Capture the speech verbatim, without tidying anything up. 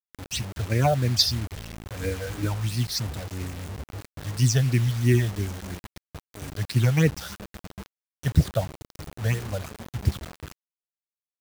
c'est de rien, même si euh, leurs musiques sont à des, des dizaines de milliers de, de, de kilomètres. Et pourtant, mais voilà, et pourtant.